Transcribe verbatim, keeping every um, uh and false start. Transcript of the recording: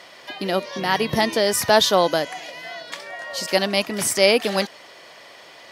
You know, Maddie Penta is special, but she's going to make a mistake. And when